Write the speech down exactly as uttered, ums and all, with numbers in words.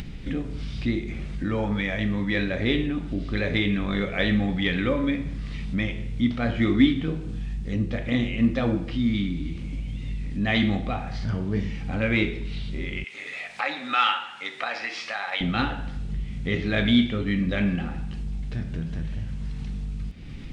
Che l'uomo aima bien l'ajeno o che l'ajeno aima bien l'uomo, ma i pas giovito en tau chi n'aimo pas. Allora, aima e pas sta aimat es la vita d'un dannat.